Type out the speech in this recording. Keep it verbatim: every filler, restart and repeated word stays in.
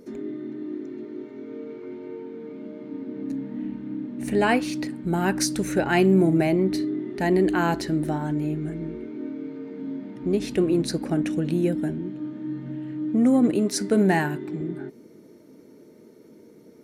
Vielleicht magst du für einen Moment deinen Atem wahrnehmen, nicht um ihn zu kontrollieren, nur um ihn zu bemerken.